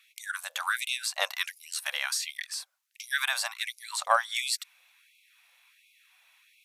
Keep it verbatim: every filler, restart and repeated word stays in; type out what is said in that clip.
Part of the Derivatives and Integrals video series. Derivatives and integrals are used